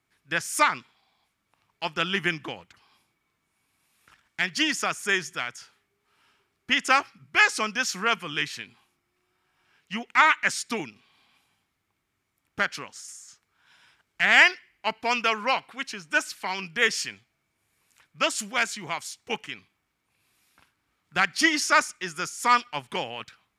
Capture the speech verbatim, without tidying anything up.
the Son of the living God. And Jesus says that, Peter, based on this revelation, you are a stone, Petros. And upon the rock, which is this foundation, those words you have spoken, that Jesus is the Son of God,